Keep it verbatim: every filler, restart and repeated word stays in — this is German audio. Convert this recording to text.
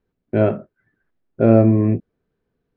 Ja. Ähm